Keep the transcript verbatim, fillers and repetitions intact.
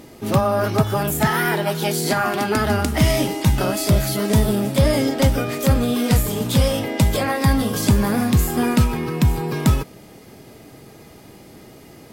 وار بکن سر بکش جان مرا، ای عاشق شده این دل بگو تو میرسی کی که من همیشه مستم.